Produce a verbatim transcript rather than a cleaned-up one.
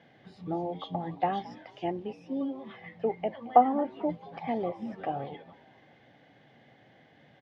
Smoke or dust can be seen through a powerful telescope.